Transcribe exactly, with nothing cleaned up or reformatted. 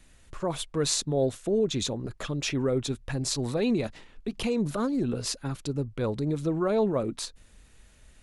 Prosperous small forges on the country roads of Pennsylvania became valueless after the building of the railroads.